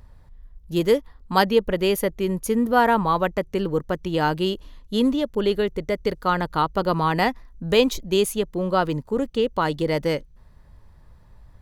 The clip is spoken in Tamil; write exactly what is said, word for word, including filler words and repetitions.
இது மத்தியப் பிரதேசத்தின் சிந்த்வாரா மாவட்டத்தில் உற்பத்தியாகி, இந்தியப் புலிகள் திட்டத்திற்கான காப்பகமான பென்ச் தேசியப் பூங்காவின் குறுக்கே பாய்கிறது.